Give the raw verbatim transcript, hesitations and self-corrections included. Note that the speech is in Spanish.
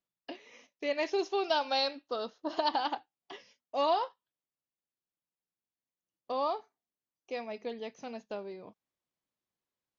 Tiene sus fundamentos. O, o que Michael Jackson está vivo.